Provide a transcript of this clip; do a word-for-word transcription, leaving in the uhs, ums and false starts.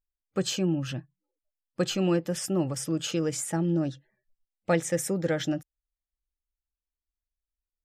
Почему же? Почему это снова случилось со мной? Пальцы судорожно